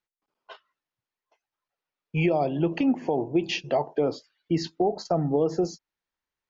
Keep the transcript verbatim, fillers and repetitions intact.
You're looking for witch-doctors. He spoke some verses.